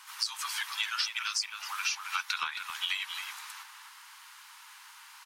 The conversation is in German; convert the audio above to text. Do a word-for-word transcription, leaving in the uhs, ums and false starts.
So verfügt jeder Spieler über drei Leben.